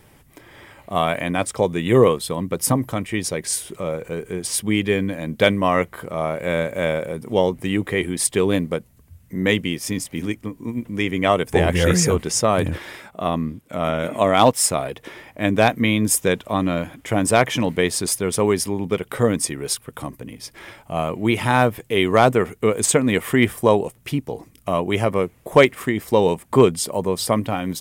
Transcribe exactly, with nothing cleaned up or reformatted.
Uh, and that's called the Eurozone. But some countries like uh, uh, Sweden and Denmark, uh, uh, uh, well, the U K, who's still in, but maybe it seems to be le- leaving out if they Bulgaria. actually so decide, yeah. um, uh, are outside. And that means that on a transactional basis, there's always a little bit of currency risk for companies. Uh, we have a rather, uh, certainly a free flow of people. Uh, we have a quite free flow of goods, although sometimes